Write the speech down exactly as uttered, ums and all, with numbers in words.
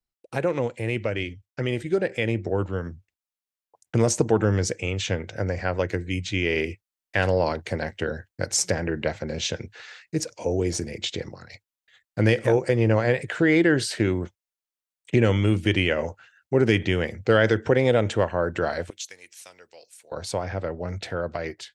I don't know anybody. I mean, if you go to any boardroom, unless the boardroom is ancient and they have like a V G A analog connector that's standard definition, it's always an H D M I. And they, yeah. oh, and you know, and creators who, you know, move video, what are they doing? They're either putting it onto a hard drive, which they need Thunderbolt for. So I have a one terabyte